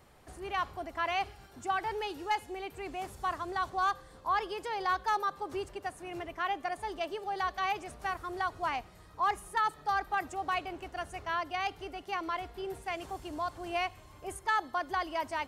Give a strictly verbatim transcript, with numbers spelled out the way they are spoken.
तस्वीरें आपको दिखा रहे हैं। जॉर्डन में यूएस मिलिट्री बेस पर हमला हुआ और ये जो इलाका हम आपको बीच की तस्वीर में दिखा रहे हैं, दरअसल यही वो इलाका है जिस पर हमला हुआ है और साफ तौर पर जो बाइडेन की तरफ से कहा गया है कि देखिए हमारे तीन सैनिकों की मौत हुई है, इसका बदला लिया जाएगा।